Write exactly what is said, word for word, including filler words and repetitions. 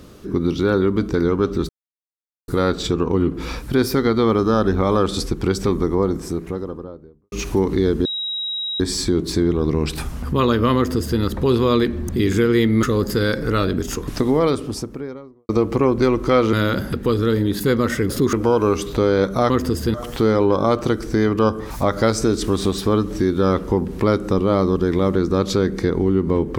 Udruženje ljubitelji umjetnosti Kraćer Oljub. Prije svega dobar dan i hvala što ste pristali da govorite za program Radija Brčko i emisiju Civilno društvo. Hvala i vama što ste nas pozvali i želim slušalce Radija Brčko. Dogovorili smo se prije razgovora da u prvom dijelu kažem e, pozdravim i sve vašeg slušalce. Ono što je aktuelno, atraktivno, a kasnije ćemo se osvrnuti na kompletan rad one glavne značajke Uljuba u